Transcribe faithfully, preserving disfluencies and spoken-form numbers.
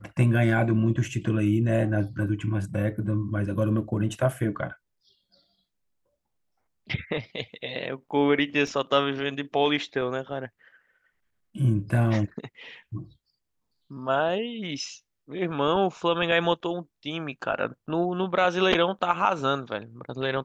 que tem ganhado muitos títulos aí, né, nas, nas últimas décadas, mas agora o meu Corinthians tá feio, cara. É, o Corinthians só tá vivendo de Paulistão, né, cara? Então, Mas, meu irmão, o Flamengo aí montou um time, cara. No, no Brasileirão tá arrasando, velho. O Brasileirão